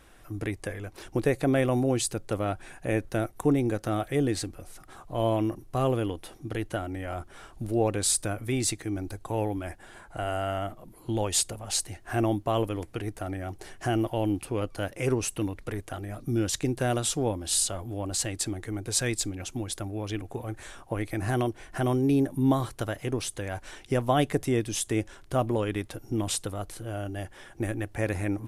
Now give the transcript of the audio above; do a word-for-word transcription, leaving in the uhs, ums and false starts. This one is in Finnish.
Briteille. Mutta ehkä meillä on muistettava, että kuningatar Elizabeth on palvellut Britanniaa vuodesta tuhatyhdeksänsataaviisikymmentäkolme ää, loistavasti. Hän on palvellut Britanniaa. Hän on tuota, edustunut Britanniaa myöskin täällä Suomessa vuonna seitsemänkymmentäseitsemän, jos muistan vuosiluku oikein. Hän on, hän on niin mahtava edustaja. Ja vaikka tietysti tabloidit nostavat ää, ne, ne, ne perheen